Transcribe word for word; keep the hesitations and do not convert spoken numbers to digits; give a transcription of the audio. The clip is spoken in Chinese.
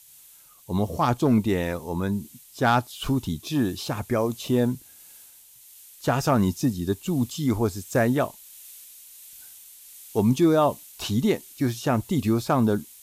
我们划重点，我们加粗体字，下标签，加上你自己的注记或是摘要，我们就要提炼，就是像地球上的